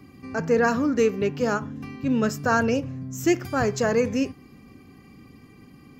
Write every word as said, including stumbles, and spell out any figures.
ਅਤੇ ਰਾਹੁਲ ਦੇਵ ਨੇ ਕਿਹਾ ਕਿ ਮਸਤਾਨੇ ਸਿੱਖ ਭਾਈਚਾਰੇ ਦੀ